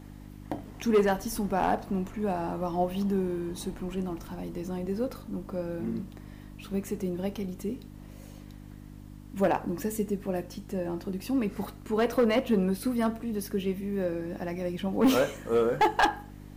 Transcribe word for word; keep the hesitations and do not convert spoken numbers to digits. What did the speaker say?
tous les artistes sont pas aptes non plus à avoir envie de se plonger dans le travail des uns et des autres. Donc euh, mmh. je trouvais que c'était une vraie qualité. Voilà, donc ça c'était pour la petite euh, introduction. Mais pour, pour être honnête, je ne me souviens plus de ce que j'ai vu euh, à la Galerie Chambrouilly. Ouais, ouais, ouais.